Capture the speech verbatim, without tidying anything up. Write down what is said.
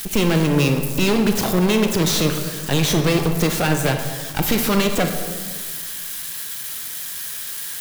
בלתי אלימים, איום ביטחוני מתמשך על יישובי עוטף עזה, עפיפוני